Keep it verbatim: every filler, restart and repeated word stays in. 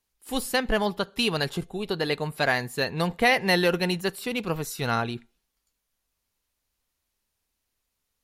Fu sempre molto attivo nel circuito delle conferenze, nonché nelle organizzazioni professionali.